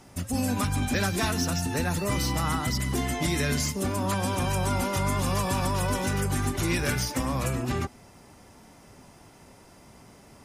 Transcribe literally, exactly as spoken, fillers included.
Fuma de las garzas, de las rosas y del sol, y del sol.